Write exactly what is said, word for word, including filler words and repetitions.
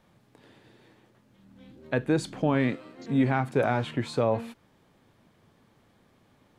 At this point, you have to ask yourself,